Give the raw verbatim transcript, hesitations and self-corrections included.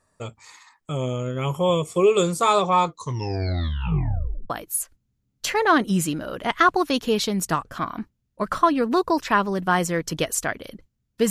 呃，然后佛罗伦萨的话，可能 flights. Turn on Easy Mode at apple vacations dot com or call your local travel advisor to get started.